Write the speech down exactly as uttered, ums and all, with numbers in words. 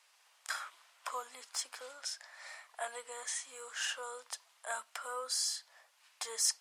politicals, and I guess you should oppose this